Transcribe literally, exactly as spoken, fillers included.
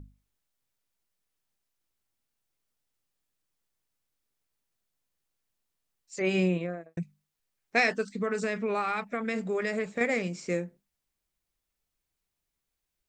Sim, é. É, tanto que, por exemplo, lá para mergulho é referência.